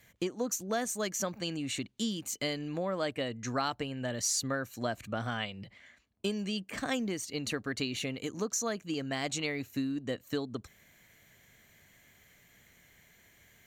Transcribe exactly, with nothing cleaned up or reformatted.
It looks less like something you should eat and more like a dropping that a Smurf left behind. In the kindest interpretation, it looks like the imaginary food that filled the